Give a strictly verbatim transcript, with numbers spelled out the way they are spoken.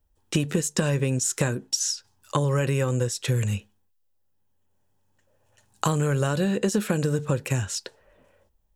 Deepest Diving Scouts, already on this journey. Alnur Lada is a friend of the podcast.